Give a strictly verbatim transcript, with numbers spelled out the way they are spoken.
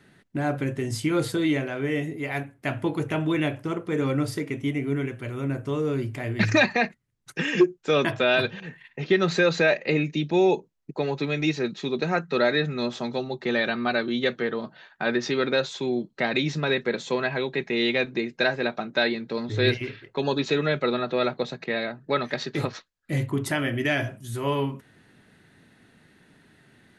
nada pretencioso y a la vez y a- tampoco es tan buen actor, pero no sé qué tiene que uno le perdona todo y cae bien. Total. Es que no sé, o sea, el tipo, como tú me dices, sus dotes actorales no son como que la gran maravilla, pero a decir verdad, su carisma de persona es algo que te llega detrás de la pantalla. Entonces, Eh, como dice, uno le perdona todas las cosas que haga. Bueno, casi todo. es- Escúchame, mirá, yo